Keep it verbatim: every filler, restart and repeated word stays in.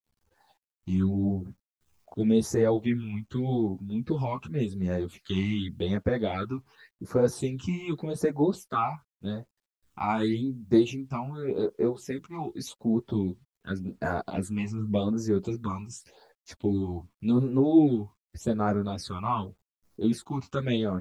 E eu comecei a ouvir muito, muito rock mesmo. E aí eu fiquei bem apegado. E foi assim que eu comecei a gostar, né? Aí, desde então, eu, eu sempre escuto as, a- as mesmas bandas e outras bandas. Tipo, no, no cenário nacional, eu escuto também, ó.